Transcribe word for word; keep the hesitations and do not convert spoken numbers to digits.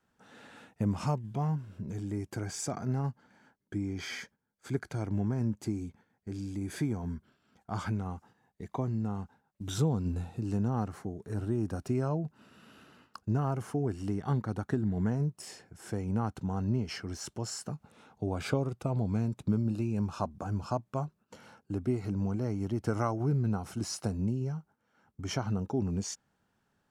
imħabba li tressaqna biex fl-iktar momenti li fihom aħna ikonna bżonn li narfu r-rieda tiegħu, narfu li anka dak il-moment fejn għad m'għandniex risposta huwa xorta moment mimli imħabba imħabba li bih il-Mulej jrid irawwimna fl-istennija biex aħna nkunu nis